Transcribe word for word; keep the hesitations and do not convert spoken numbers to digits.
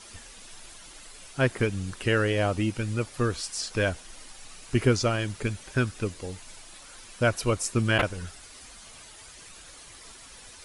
I couldn't carry out even the first step, because I am contemptible. That's what's the matter.